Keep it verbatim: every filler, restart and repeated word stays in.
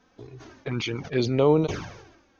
engine is known